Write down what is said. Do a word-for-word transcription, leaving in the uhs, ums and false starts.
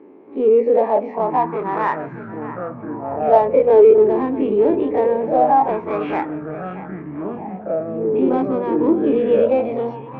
Kini sudah habis kontak dengan dan teknologi unggahan video di kanal Zona PlayStation. Dimas mengaku kini dirinya justru